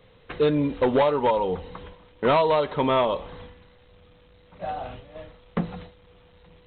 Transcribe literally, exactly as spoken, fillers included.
in a water bottle. You're not allowed to come out.